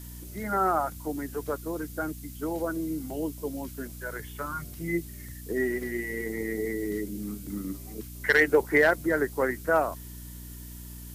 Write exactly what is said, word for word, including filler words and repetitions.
come giocatore tanti giovani molto molto interessanti, e credo che abbia le qualità